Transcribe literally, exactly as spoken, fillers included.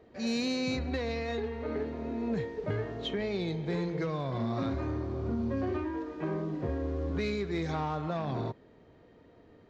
Evening train been gone, baby, how long?